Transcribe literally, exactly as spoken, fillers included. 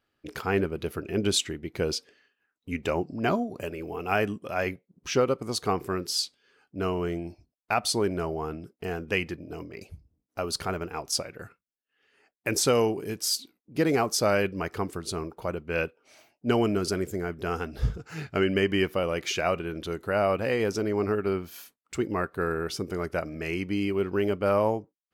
kind of a different industry because you don't know anyone. I I showed up at this conference knowing absolutely no one, and they didn't know me. I was kind of an outsider. And so it's getting outside my comfort zone quite a bit. No one knows anything I've done. I mean, maybe if I like shouted into a crowd, hey, has anyone heard of Tweetmarker or something like that? Maybe it would ring a bell.